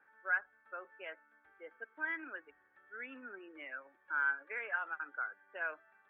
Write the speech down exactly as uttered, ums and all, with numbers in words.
breath-focused discipline was extremely new, uh, very avant-garde. So